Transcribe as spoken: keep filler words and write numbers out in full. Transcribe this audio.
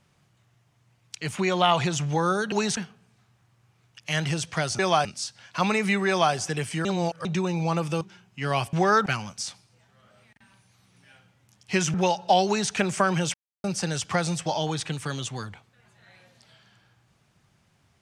if we allow his word and his presence. Realize, how many of you realize that if you're doing one of those, you're off word balance? His will always confirm his presence, and his presence will always confirm his word.